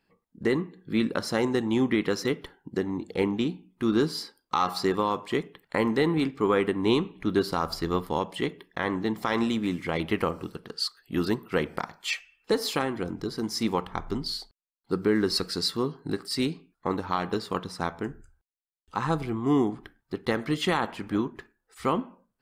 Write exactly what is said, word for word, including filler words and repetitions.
Then we'll assign the new dataset, the N D, to this ArfSeva object, and then we'll provide a name to this ArfSeva object, and then finally we'll write it onto the disk using write patch. Let's try and run this and see what happens. The build is successful. Let's see on the hard disk what has happened. I have removed the temperature attribute from